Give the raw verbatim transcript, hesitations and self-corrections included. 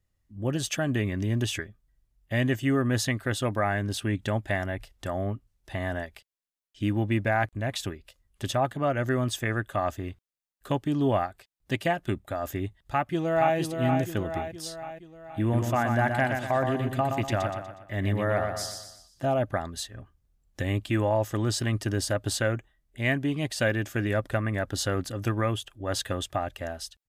what is trending in the industry. And if you were missing Chris O'Brien this week, don't panic. Don't panic. He will be back next week to talk about everyone's favorite coffee, Kopi Luwak, the cat poop coffee, popularized, popularized in the Philippines. You won't find that kind of hard-hitting coffee talk anywhere else. That I promise you. Thank you all for listening to this episode and being excited for the upcoming episodes of the Roast West Coast podcast.